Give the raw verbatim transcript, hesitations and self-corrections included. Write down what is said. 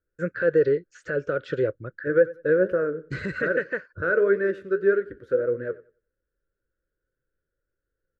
kaderi stealth archer yapmak. Evet, evet abi. Her, her oynayışımda diyorum ki bu sefer onu yap.